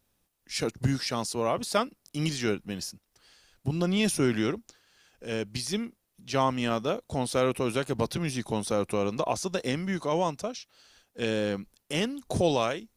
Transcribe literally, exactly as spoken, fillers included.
büyük şansı var abi. Sen İngilizce öğretmenisin. Bunu da niye söylüyorum? Ee, bizim camiada, konservatuvar, özellikle Batı müziği konservatuvarında aslında en büyük avantaj e, en kolay